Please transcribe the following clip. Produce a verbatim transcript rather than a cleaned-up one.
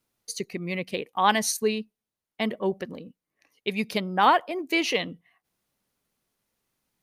to communicate honestly and openly. If you cannot envision